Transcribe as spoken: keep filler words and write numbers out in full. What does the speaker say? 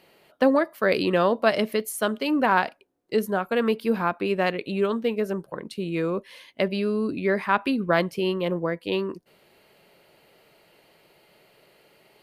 then work for it, you know? But if it's something that is not going to make you happy, that you don't think is important to you, if you you're happy renting and working